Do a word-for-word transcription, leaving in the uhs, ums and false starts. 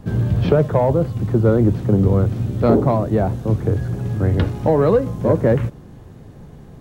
Should I call this? Because I think it's going to go in. Uh, call it, yeah. Okay, it's right here. Oh, really? Yeah. Okay.